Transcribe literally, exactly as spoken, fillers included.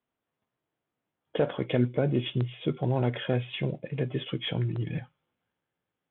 Quatre kalpas définissent cependant la création et la destruction de l'univers.